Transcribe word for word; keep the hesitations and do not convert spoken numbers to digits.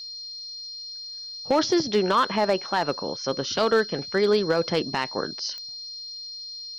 Horses do not have a clavicle, so the shoulder can freely rotate backwards.